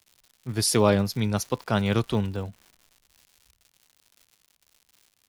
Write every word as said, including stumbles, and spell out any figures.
"wysyłając mi na spotkanie rotundę."